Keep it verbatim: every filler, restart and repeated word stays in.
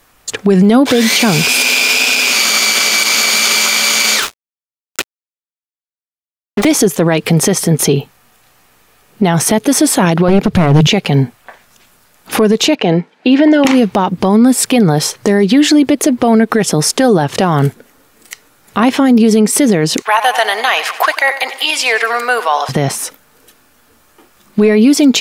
with no big chunks. This is the right consistency. Now set this aside while you prepare the chicken. For the chicken, even though we have bought boneless, skinless, there are usually bits of bone or gristle still left on. I find using scissors rather than a knife quicker and easier to remove all of this. We are using